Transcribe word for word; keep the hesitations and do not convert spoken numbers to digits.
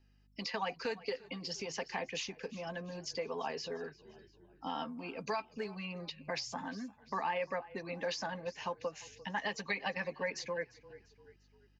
until I could get in to see a psychiatrist, she put me on a mood stabilizer. Um, we abruptly weaned our son, or I abruptly weaned our son with help of, and that's a great, I have a great story.